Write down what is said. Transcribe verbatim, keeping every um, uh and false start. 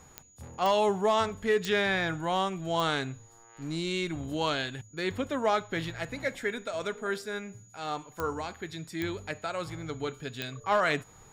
Oh, wrong pigeon. Wrong one. Need wood. They put the rock pigeon. I think I traded the other person um, for a rock pigeon too. I thought I was getting the wood pigeon. All right.